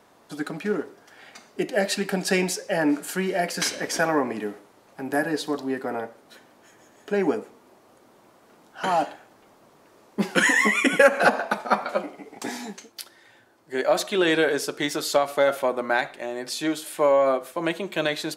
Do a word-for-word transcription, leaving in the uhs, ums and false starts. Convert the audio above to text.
to the computer. It actually contains an three axis accelerometer, and that is what we are gonna play with. Hard. Okay, Oscillator is a piece of software for the Mac, and it's used for, for making connections